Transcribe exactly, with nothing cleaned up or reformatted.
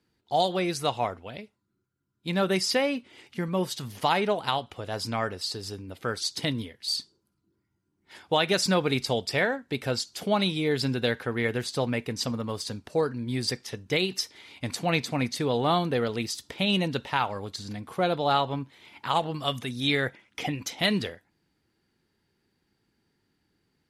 always the hard way. You know, they say your most vital output as an artist is in the first ten years. Well, I guess nobody told Terror, because twenty years into their career, they're still making some of the most important music to date. In twenty twenty-two alone, they released Pain into Power, which is an incredible album, album of the year contender.